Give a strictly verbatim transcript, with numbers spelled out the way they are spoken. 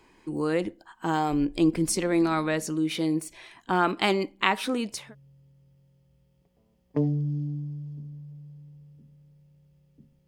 would um, in considering our resolutions um, and actually t-